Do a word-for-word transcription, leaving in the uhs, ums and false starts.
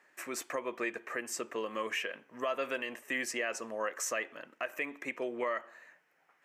was probably the principal emotion, rather than enthusiasm or excitement. I think people were